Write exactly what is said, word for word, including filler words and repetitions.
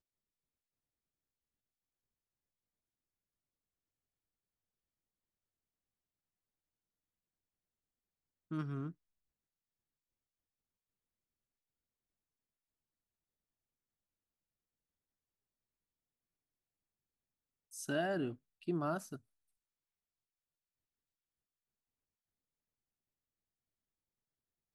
Uhum. Sério? Que massa.